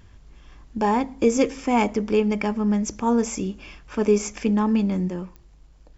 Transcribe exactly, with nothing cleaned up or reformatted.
but is it fair to blame the government's policy for this phenomenon though